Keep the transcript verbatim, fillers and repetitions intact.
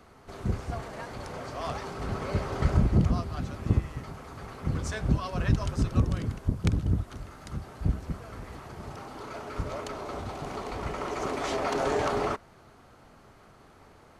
Sent to our head office in Norway.